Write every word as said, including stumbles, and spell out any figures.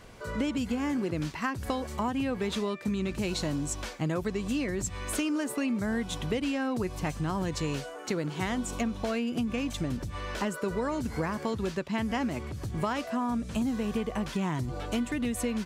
They began with impactful audiovisual communications and over the years seamlessly merged video with technology to enhance employee engagement. As the world grappled with the pandemic, Vycom innovated again, introducing